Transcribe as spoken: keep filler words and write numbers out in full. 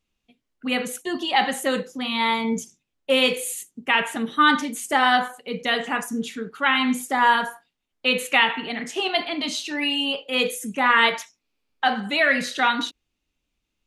we have a spooky episode planned. It's got some haunted stuff. It does have some true crime stuff. It's got the entertainment industry. It's got a very strong